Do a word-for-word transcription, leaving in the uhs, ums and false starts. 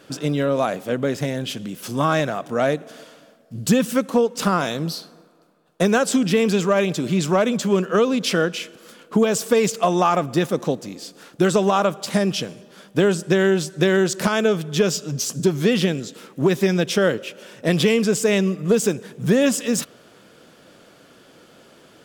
in your life. Everybody's hands should be flying up, right? Difficult times, and that's who James is writing to. He's writing to an early church who has faced a lot of difficulties. There's a lot of tension. There's, there's, there's kind of just divisions within the church. And James is saying, listen, this is